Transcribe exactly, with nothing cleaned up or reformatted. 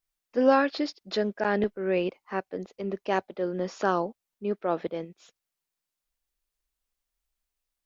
The largest Junkanoo parade happens in the capital Nassau, New Providence.